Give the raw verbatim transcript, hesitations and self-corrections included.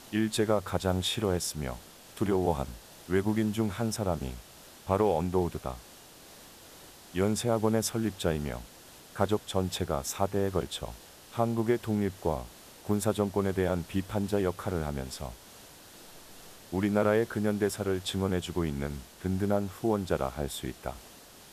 일제가 가장 싫어했으며 두려워한 외국인 중 한 사람이 바로 언더우드다. 연세학원의 설립자이며 가족 전체가 사 대에 걸쳐 한국의 독립과 군사정권에 대한 비판자 역할을 하면서 우리나라의 근현대사를 증언해주고 있는 든든한 후원자라 할 수 있다.